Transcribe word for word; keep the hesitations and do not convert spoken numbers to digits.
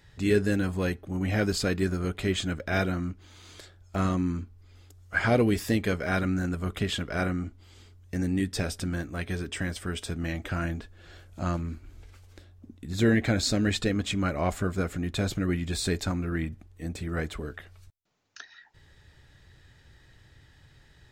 idea then of like when we have this idea of the vocation of Adam, um, how do we think of Adam then, the vocation of Adam in the New Testament, like as it transfers to mankind? Um, is there any kind of summary statements you might offer of that for New Testament, or would you just say tell them to read N T Wright's work?